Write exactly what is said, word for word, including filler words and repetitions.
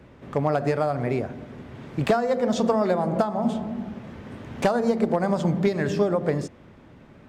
como en la tierra de Almería. Y cada día que nosotros nos levantamos, cada día que ponemos un pie en el suelo, pensamos